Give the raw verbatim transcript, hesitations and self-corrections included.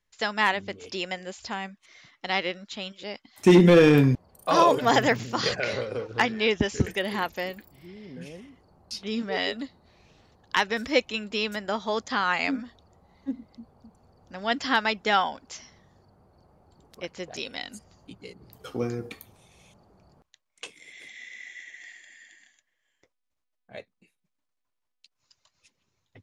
So mad if it's demon this time, and I didn't change it. Demon! Oh, oh motherfucker. No. I knew this was gonna happen. Demon? Demon. I've been picking demon the whole time. And one time I don't. It's a demon. Clip. Alright.